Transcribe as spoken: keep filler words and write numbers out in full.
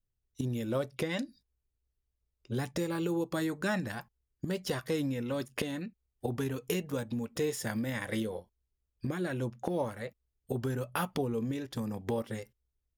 I nge loc ken latelo lobo pa Uganda me cakke i nge loc ken obedo Edward Mutesa me aryo ma lalub kore obedo Apollo Milton Obote.